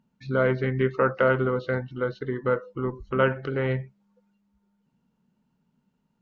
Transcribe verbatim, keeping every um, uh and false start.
It lies in the fertile Los Angeles River floodplain.